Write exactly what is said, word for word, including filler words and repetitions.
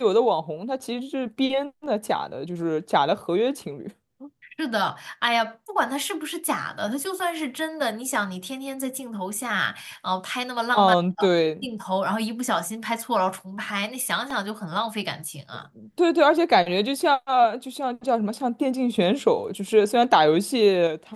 有的网红他其实是编的假的，就是假的合约情侣。是的，哎呀，不管它是不是假的，它就算是真的，你想，你天天在镜头下，呃，拍那么浪漫嗯，的对镜头，然后一不小心拍错了，重拍，那想想就很浪费感情啊。对对，而且感觉就像就像叫什么，像电竞选手，就是虽然打游戏他